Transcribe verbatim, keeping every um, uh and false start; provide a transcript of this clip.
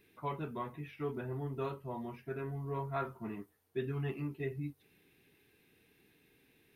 کارت بانکیش رو بهمون داد تا مشکلمون رو حل کنیم بدون اینکه هیچ